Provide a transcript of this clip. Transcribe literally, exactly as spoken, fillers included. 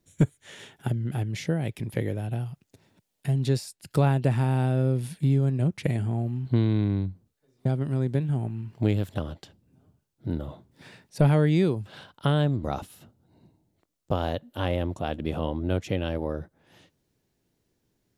I'm I'm sure I can figure that out. And just glad to have you and Noche home. Hmm. You haven't really been home. We have not. No. So how are you? I'm rough, but I am glad to be home. Noche and I were